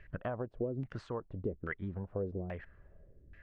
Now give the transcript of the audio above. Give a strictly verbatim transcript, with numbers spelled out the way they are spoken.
But Everts wasn't the sort to dicker even for his life.